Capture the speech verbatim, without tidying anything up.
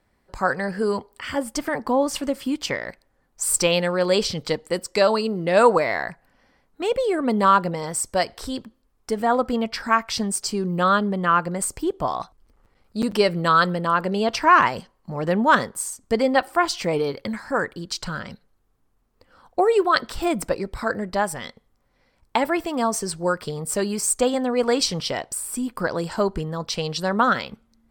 partner who has different goals for the future. Stay in a relationship that's going nowhere. Maybe you're monogamous, but keep developing attractions to non-monogamous people. You give non-monogamy a try more than once, but end up frustrated and hurt each time. Or you want kids, but your partner doesn't. Everything else is working, so you stay in the relationship, secretly hoping they'll change their mind.